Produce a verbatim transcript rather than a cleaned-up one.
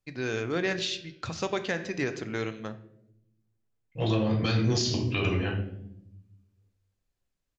Böyle yani ş- bir kasaba kenti diye hatırlıyorum ben. O zaman ben nasıl buluyorum ya?